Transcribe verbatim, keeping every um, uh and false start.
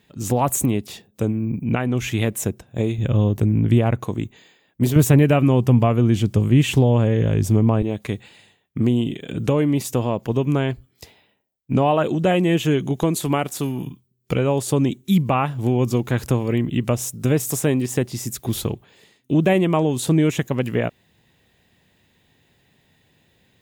zlacnieť ten najnovší headset, hej, ten vé er-kový. My sme sa nedávno o tom bavili, že to vyšlo, hej, aj sme mali nejaké my dojmy z toho a podobné. No ale údajne, že ku koncu marcu predal Sony iba, v úvodzovkách to hovorím, iba dvestosedemdesiat tisíc kusov. Údajne malo Sony očakávať viac.